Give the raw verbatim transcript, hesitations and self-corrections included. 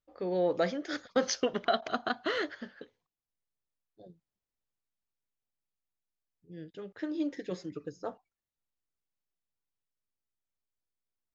그거, 나 힌트 하나만 줘봐. 응, 응, 좀 큰 힌트 줬으면 좋겠어.